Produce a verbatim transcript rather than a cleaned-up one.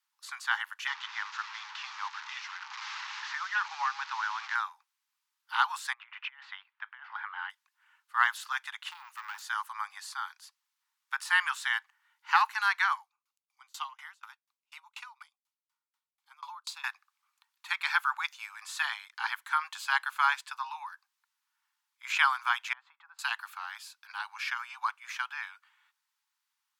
since I have rejected him from being king over Israel. Fill your horn with oil and go. I will send you to Jesse the Bethlehemite, for I have selected a king for myself among his sons. But Samuel said, How can I go? When Saul hears of it, he will kill me. And the Lord said, Take a heifer with you and say, I have come to sacrifice to the Lord. You shall invite Jesse to the sacrifice, and I will show you what you shall do.